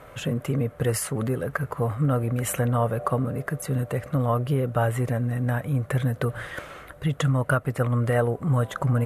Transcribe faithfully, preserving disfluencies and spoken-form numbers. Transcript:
Time presudile, kako mnogi misle, nove komunikacione tehnologije bazirane na internetu. Pričamo o kapitalnom delu moć komunikacije.